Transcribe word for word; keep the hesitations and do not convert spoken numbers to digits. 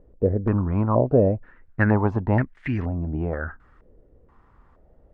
There had been rain all day, and there was a damp feeling in the air.